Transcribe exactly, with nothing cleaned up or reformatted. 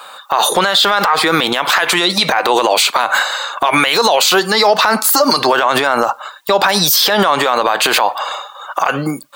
啊，湖南师范大学每年派出去一百多个老师判啊，每个老师那要判这么多张卷子，要判一千张卷子吧，至少啊，